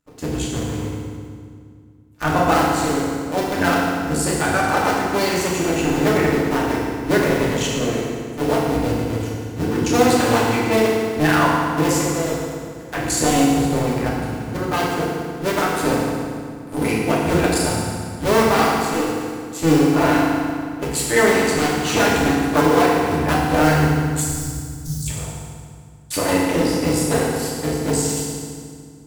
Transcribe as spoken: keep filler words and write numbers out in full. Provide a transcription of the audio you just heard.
to the story. I'm about to open up and say, I'm about to create a situation where you're going to be happy. You're going to get destroyed for what you did. You rejoice at what you did. Now, basically, I'm saying is going captive. You're about to, you're about to reap what you have done. You're about to, to uh, experience my judgment for what you have done. So it is, it's this, it's this